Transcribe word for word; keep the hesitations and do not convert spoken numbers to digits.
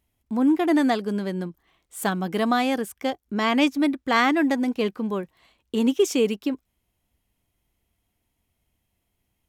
മുൻഗണന നൽകുന്നുവെന്നും സമഗ്രമായ റിസ്ക് മാനേജ്മെന്റ് പ്ലാൻ ഉണ്ടെന്നും കേൾക്കുമ്പോൾ എനിക്ക് ശരിക്കും